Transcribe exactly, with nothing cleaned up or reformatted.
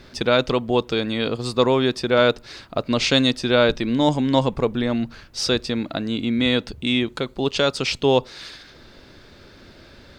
теряют работы, они здоровье теряют, отношения теряют, и много-много проблем с этим они имеют. И как получается, что